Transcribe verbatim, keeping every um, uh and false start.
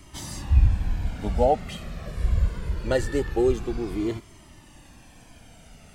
do golpe, mas depois do governo